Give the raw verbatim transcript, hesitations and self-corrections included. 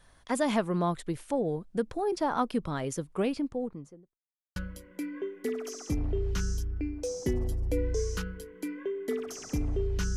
As I have remarked before, the pointer occupies of great importance in the